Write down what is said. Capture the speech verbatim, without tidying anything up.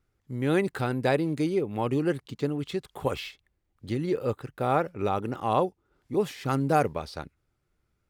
میٲنۍ خانٛدارنۍ گٔیہ modular kitchen وٕچھتھ خۄش ییٚلہ یہ ٲخٕر کار لاگنہٕ آو۔ یہ اوس شاندار باسان!